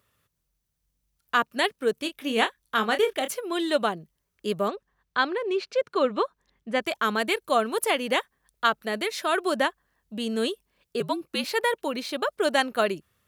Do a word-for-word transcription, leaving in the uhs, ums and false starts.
আপনার প্রতিক্রিয়া আমাদের কাছে মূল্যবান এবং আমরা নিশ্চিত করব যাতে আমাদের কর্মচারীরা আপনাদের সর্বদা বিনয়ী এবং পেশাদার পরিষেবা প্রদান করে।